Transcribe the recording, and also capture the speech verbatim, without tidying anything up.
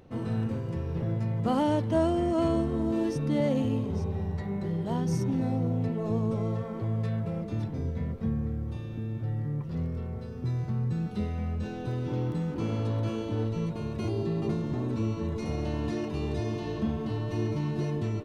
But those days will last no more.